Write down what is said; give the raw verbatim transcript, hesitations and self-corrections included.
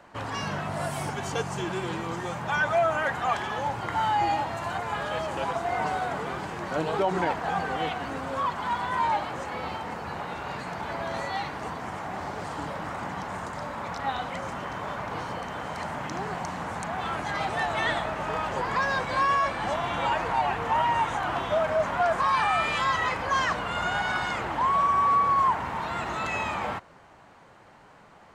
And Dominic.